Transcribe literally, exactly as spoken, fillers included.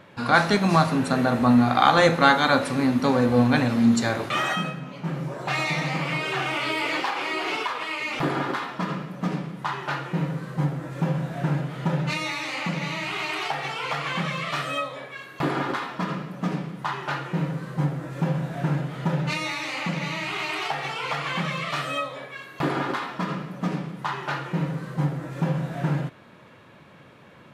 కార్తీక మాసం సందర్భంగా ఆలయ ప్రాకారోత్సవం ఎంతో వైభవంగా నిర్వహించారు.